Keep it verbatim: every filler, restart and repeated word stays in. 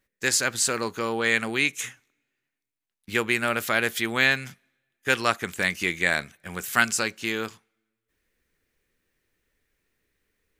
This episode will go away in a week. You'll be notified if you win. Good luck and thank you again. And with friends like you,